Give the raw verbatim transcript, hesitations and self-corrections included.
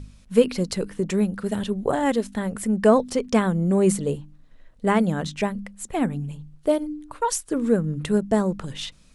Victor took the drink without a word of thanks and gulped it down noisily. Lanyard drank sparingly, then crossed the room to a bell push.